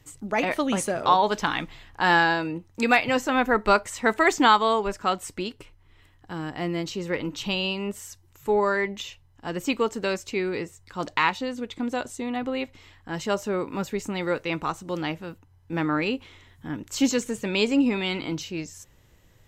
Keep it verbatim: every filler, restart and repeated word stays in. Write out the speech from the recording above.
Rightfully like, so. All the time. Um, you might know some of her books. Her first novel was called Speak. Uh, and then she's written Chains, Forge. Uh, the sequel to those two is called Ashes, which comes out soon, I believe. Uh, she also most recently wrote The Impossible Knife of Memory. Um, she's just this amazing human, and she's